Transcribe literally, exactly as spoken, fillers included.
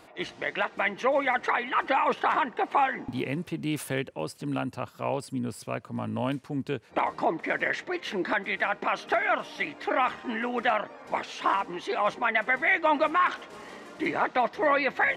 Ist mir glatt mein Soja-Chai-Latte aus der Hand gefallen. Die N P D fällt aus dem Landtag raus, minus zwei Komma neun Punkte. Da kommt ja der Spitzenkandidat Pasteur, Sie Trachtenluder. Was haben Sie aus meiner Bewegung gemacht? Die hat doch treue Fans.